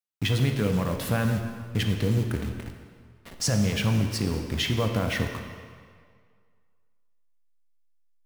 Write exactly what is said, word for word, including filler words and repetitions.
És az mitől marad fenn, és mitől működik? Személyes ambíciók és hivatások,